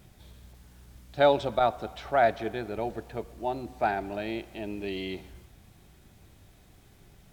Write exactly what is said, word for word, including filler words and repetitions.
tells about the tragedy that overtook one family in the